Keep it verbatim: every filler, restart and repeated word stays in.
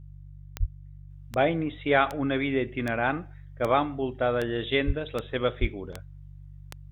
Va iniciar una vida itinerant que va envoltar de llegendes la seva figura.